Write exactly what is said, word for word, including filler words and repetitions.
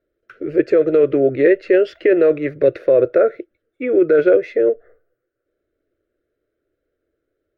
Wyciągnął długie, ciężkie nogi w botfortach i uderzał się